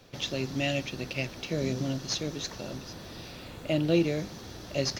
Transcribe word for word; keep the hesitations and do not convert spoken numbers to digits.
actually the manager of the cafeteria, one of the service clubs, and later as